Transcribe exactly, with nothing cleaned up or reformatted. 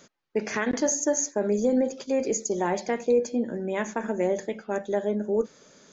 Bekanntestes Familienmitglied ist die Leichtathletin und mehrfache Weltrekordlerin Ruth